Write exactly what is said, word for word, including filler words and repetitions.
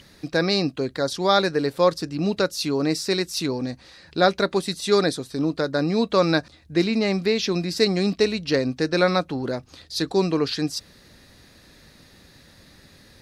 Orientamento e casuale delle forze di mutazione e selezione. L'altra posizione, sostenuta da Newton, delinea invece un disegno intelligente della natura. Secondo lo scienziato